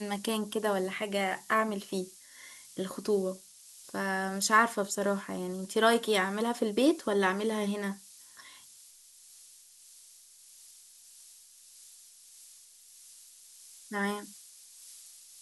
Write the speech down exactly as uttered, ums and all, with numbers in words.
مكان كده ولا حاجة اعمل فيه الخطوبة. فمش عارفة بصراحة، يعني انتي رأيك ايه، اعملها في البيت ولا اعملها هنا؟ تمام.